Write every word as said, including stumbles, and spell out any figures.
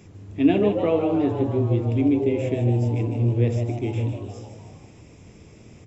Another problem has to do with limitations in investigations.